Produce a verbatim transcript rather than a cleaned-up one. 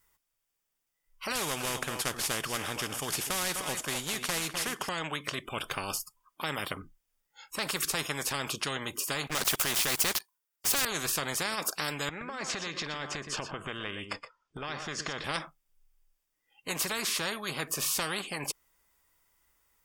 Hello and welcome to episode one hundred forty-five of the U K True Crime Weekly podcast. I'm Adam. Thank you for taking the time to join me today, much appreciated. So, the sun is out and the mighty Leeds United top of the league. Life is good, huh? In today's show we head to Surrey and